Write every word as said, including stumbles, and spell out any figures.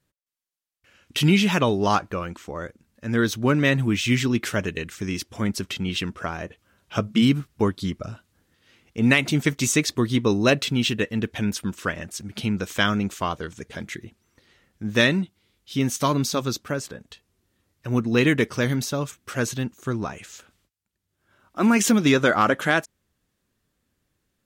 Tunisia had a lot going for it, and there is one man who is usually credited for these points of Tunisian pride, Habib Bourguiba. In nineteen fifty-six, Bourguiba led Tunisia to independence from France and became the founding father of the country. Then, he installed himself as president, and would later declare himself president for life. Unlike some of the other autocrats,